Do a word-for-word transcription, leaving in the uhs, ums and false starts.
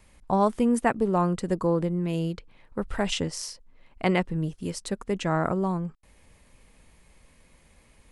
All things that belonged to the Golden Maid were precious, and Epimetheus took the jar along.